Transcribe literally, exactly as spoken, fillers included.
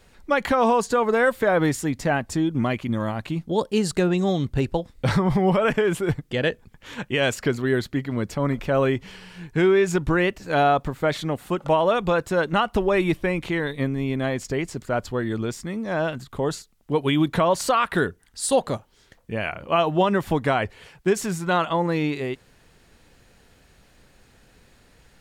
My co-host over there, fabulously tattooed, Mikey Naraki. What is going on, people? What is it? Get it? Yes, because we are speaking with Tony Kelly, who is a Brit, uh, professional footballer, but uh, not the way you think here in the United States, if that's where you're listening. Uh, of course, what we would call soccer. Soccer. Yeah, a wonderful guy. This is not only a...